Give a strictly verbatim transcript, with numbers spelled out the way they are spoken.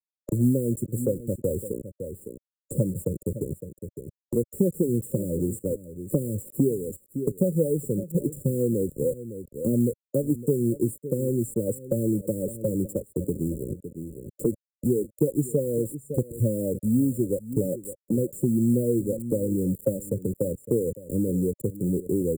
ninety percent preparation, ten percent cooking. The cooking side is like fast, furious. The preparation, put your time over it, and everything is finely sliced, finely diced, finely chopped for good reason. So, yeah, get yourselves prepared, use your wet flex, make sure you know what's going in first, second, third, fourth, and then your cooking will always